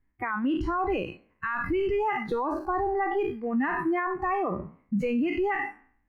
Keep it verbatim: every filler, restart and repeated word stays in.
ᱠᱟᱹᱢᱤ ᱴᱷᱟᱶ ᱨᱮ ᱟᱠᱷᱨᱤᱧ ᱨᱮᱭᱟᱜ ᱡᱚᱥ ᱯᱟᱨᱚᱢ ᱞᱟᱹᱜᱤᱫ ᱵᱳᱱᱟᱥ ᱧᱟᱢ ᱛᱟᱭᱚᱢ ᱡᱮᱜᱮᱫ ᱨᱮᱭᱟᱜ